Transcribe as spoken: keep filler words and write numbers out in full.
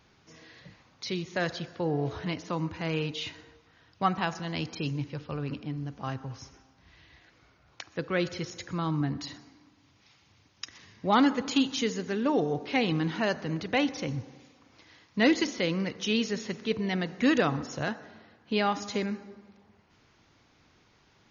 to thirty-four, and it's on page one thousand eighteen if you're following in the Bibles. The greatest commandment. One of the teachers of the law came and heard them debating. Noticing that Jesus had given them a good answer, he asked him,